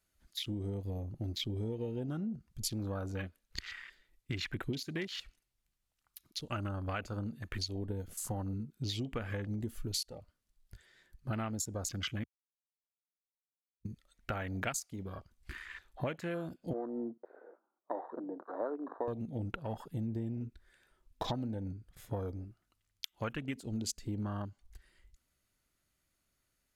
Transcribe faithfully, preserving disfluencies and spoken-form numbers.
Zuhörer und Zuhörerinnen, beziehungsweise ich begrüße dich zu einer weiteren Episode von Superheldengeflüster. Mein Name ist Sebastian Schlenk, dein Gastgeber. Heute und auch in den vorherigen Folgen und auch in den kommenden Folgen. Heute geht es um das Thema